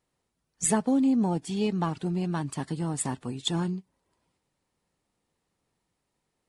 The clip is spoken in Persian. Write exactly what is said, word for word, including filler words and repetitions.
زبان مادی مردم منطقه آذربایجان